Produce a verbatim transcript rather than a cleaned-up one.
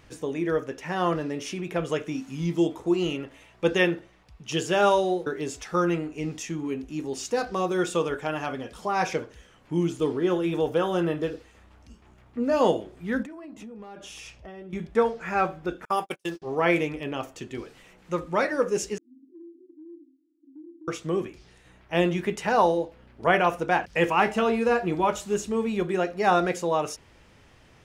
is the leader of the town, and then she becomes like the evil queen. But then Giselle is turning into an evil stepmother, so they're kind of having a clash of who's the real evil villain. And did no, you're doing too much, and you don't have the competent writing enough to do it. The writer of this is the first movie, and you could tell right off the bat. If I tell you that and you watch this movie, you'll be like, yeah, that makes a lot of sense.